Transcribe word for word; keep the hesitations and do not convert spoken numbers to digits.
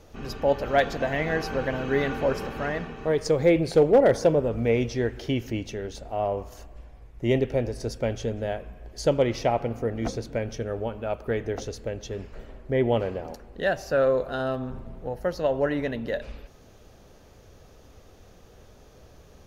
Just bolt it right to the hangers. We're going to reinforce the frame. All right, so Hayden, so what are some of the major key features of the independent suspension that somebody shopping for a new suspension or wanting to upgrade their suspension may want to know? Yeah, so, um, well, first of all, what are you going to get?